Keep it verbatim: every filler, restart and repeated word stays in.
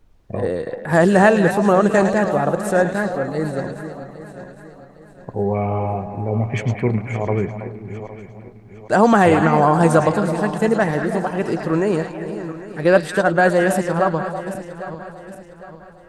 اه. آه، هل هل الفورمولا واحد كانت انتهت وعربيات السباق انتهت ولا ايه ازاي؟ هو لو ما فيش موتور ما فيش عربيه. لا هم هي ما هو هيظبطوها في شكل تاني بقى، هيضيفوا بقى حاجات الكترونيه، حاجات بقى بتشتغل بقى زي مثلا الكهرباء.